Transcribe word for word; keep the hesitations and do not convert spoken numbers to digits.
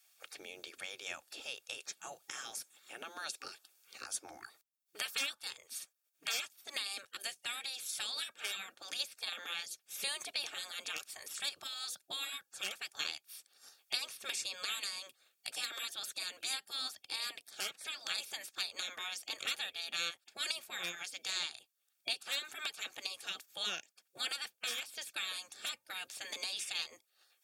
Community Radio, K H O L's Hannah Merzbach has more. The Falcons. That's the name of the thirty solar-powered police cameras soon to be hung on Jackson street poles or traffic lights. Thanks to machine learning, the cameras will scan vehicles and capture license plate numbers and other data twenty-four hours a day. They come from a company called Flock, one of the fastest-growing tech groups in the nation.